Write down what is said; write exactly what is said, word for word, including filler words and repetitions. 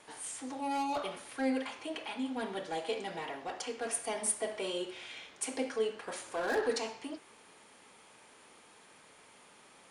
floral and fruit. I think anyone would like it no matter what type of scents that they typically prefer, which I think